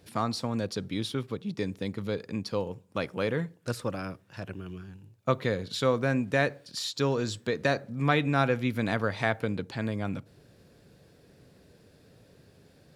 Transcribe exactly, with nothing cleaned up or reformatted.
found someone that's abusive, but you didn't think of it until like later? That's what I had in my mind. Okay, so then that still is ba- that might not have even ever happened, depending on the